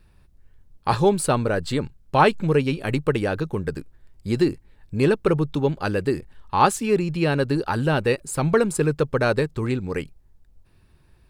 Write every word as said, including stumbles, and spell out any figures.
அஹோம் சாம்ராஜ்யம் பாய்க் முறையை அடிப்படையாகக் கொண்டது, இது நிலப்பிரபுத்துவம் அல்லது ஆசிய ரீதியானது அல்லாத சம்பளம் செலுத்தப்படாத தொழில்முறை.